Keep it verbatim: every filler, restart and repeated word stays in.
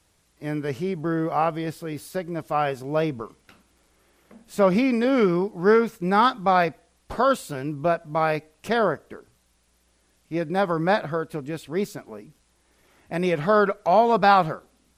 in the Hebrew obviously signifies labor. So he knew Ruth not by person, but by character. He had never met her till just recently, and he had heard all about her.